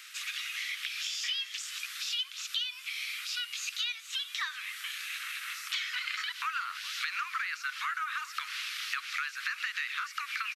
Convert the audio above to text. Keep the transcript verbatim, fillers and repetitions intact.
Sheepskin, sheepskin seat cover. Hola, mi nombre es Eduardo Haskell, el presidente de Haskell